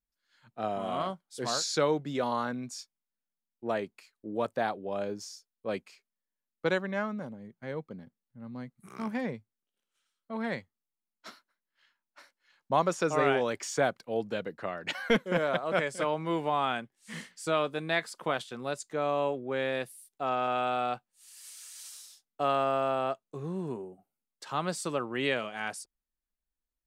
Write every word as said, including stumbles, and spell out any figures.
Uh, uh they're so beyond like what that was. Like, but every now and then I, I open it and I'm like, oh hey, oh hey. Mama says All they right. will accept old debit card. Yeah. Okay. So we'll move on. So the next question. Let's go with uh, uh, ooh. Thomas Solario asks,